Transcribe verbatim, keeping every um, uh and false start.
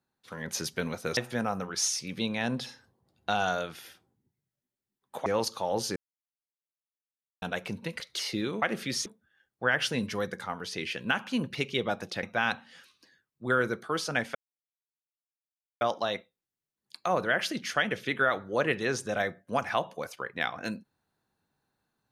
experience has been with this. I've been on the receiving end of sales calls, and I can think too quite a few where I actually enjoyed the conversation, not being picky about the tech, that where the person I felt, felt like, oh, they're actually trying to figure out what it is that I want help with right now. And